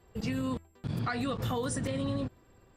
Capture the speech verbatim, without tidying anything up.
You are you opposed to dating anybody?